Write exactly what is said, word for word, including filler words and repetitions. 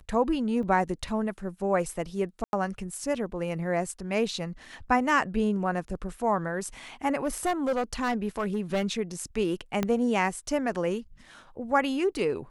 Toby knew by the tone of her voice that he had fallen considerably in her estimation by not being one of the performers, and it was some little time before he ventured to speak, and then he asked timidly, "What do you do?"